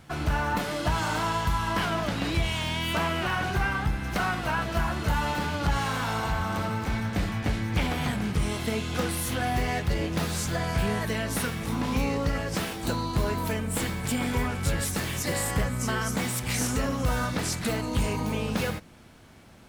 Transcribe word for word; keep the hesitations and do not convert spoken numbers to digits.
Here there's a fool, the boyfriend's a dentist, the stepmom is cool, that gave me a